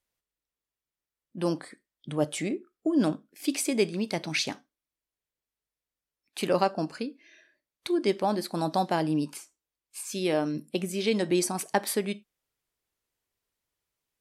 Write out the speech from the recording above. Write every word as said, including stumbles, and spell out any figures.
Donc, dois-tu ou non fixer des limites à ton chien ? Tu l'auras compris, tout dépend de ce qu'on entend par limite. Si euh, exiger une obéissance absolue